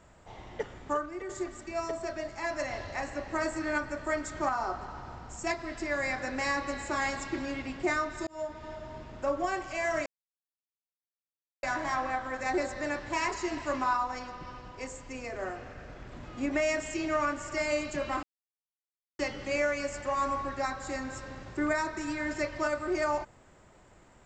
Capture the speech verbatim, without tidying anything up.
Her leadership skills have been evident as the president of the French Club, secretary of the Math and Science Community Council. The one area, however, that has been a passion for Molly is theater. You may have seen her on stage or behind at various drama productions throughout the years at Clover Hill.